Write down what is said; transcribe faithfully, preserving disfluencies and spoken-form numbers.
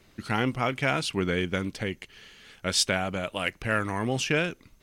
crime podcasts where they then take a stab at like paranormal shit.